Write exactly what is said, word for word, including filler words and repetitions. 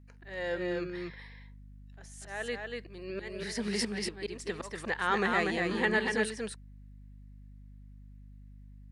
Øhm, og særligt, særligt min mand, ligesom, ligesom, ligesom eneste voksne arme her, han har ligesom, ligesom